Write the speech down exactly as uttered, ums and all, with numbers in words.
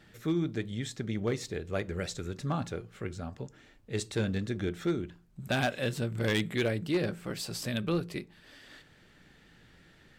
Food that used to be wasted, like the rest of the tomato, for example, is turned into good food. That is a very good idea for sustainability.